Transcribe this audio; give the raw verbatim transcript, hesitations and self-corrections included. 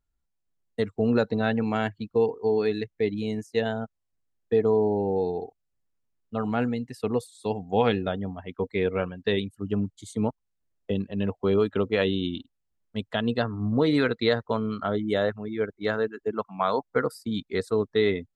el jungla tenga daño mágico o el experiencia, pero normalmente solo sos vos el daño mágico que realmente influye muchísimo en, en el juego y creo que hay mecánicas muy divertidas con habilidades muy divertidas de, de los magos, pero sí, eso te